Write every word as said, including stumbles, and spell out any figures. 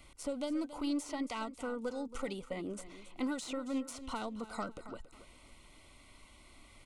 So then the queen sent out for little pretty things, and her servants piled the carpet with them.